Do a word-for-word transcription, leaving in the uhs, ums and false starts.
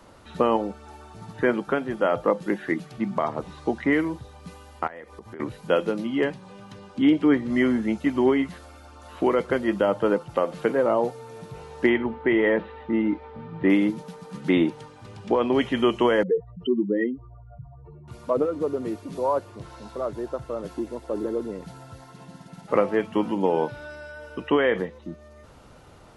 são, sendo candidato a prefeito de Barra dos Coqueiros, na época pelo Cidadania, e em dois mil e vinte e dois fora candidato a deputado federal pelo P S D B. Boa noite, doutor Heber. Tudo bem? Boa noite, Valdemir. Tudo ótimo. É um prazer estar falando aqui com a sua grande audiência. Prazer todo nosso. doutor Heber,